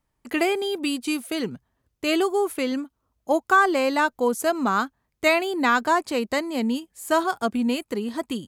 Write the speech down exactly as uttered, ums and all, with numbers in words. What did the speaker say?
હેગડેની બીજી film, Telugu film Oka Laila કોસમમાં તેણી નાગા ચૈતન્યની સહ અભિનેત્રી હતી.